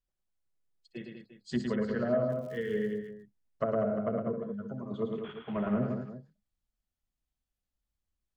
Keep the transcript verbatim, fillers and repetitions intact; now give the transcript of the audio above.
Sí, sí, sí, por ese lado, eh, para, para profesionales como nosotros, como la nuestra.